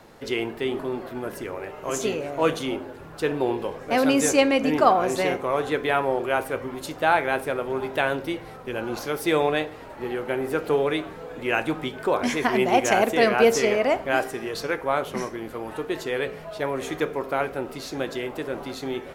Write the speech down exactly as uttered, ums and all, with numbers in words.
Gente in continuazione. Oggi, sì. oggi c'è il mondo. È un insieme di cose. Oggi abbiamo, grazie alla pubblicità, grazie al lavoro di tanti, dell'amministrazione, degli organizzatori, di Radio Picco anche, quindi Beh, grazie, certo, è un grazie, piacere. Grazie di essere qua, insomma, quindi mi fa molto piacere. Siamo riusciti a portare tantissima gente, tantissimi